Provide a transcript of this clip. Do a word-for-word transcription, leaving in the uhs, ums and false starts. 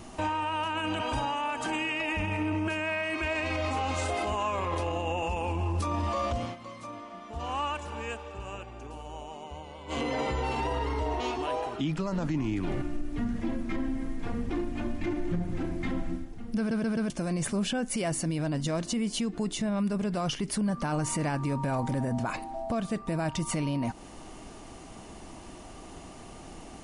Igla na vinilu. Dobro, dobro, vrtovani slušalci, ja sam Ivana Đorđević i upućujem vam dobrodošlicu na talase Radio Beograda dva. Portret pevačice Line